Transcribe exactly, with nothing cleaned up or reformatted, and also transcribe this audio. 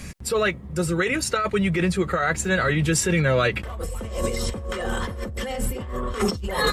So like, does the radio stop when you get into a car accident? Or are you just sitting there like...